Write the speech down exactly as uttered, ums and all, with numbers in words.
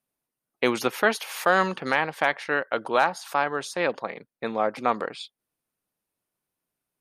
It was the first firm to manufacture a glass fiber sailplane in large numbers.